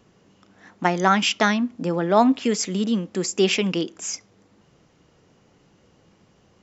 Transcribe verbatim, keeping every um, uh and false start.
By lunchtime there were long queues leading to station gates.